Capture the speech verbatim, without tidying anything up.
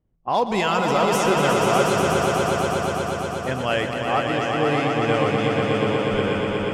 I'll be honest, I was sitting there watching it, and like, obviously, you know,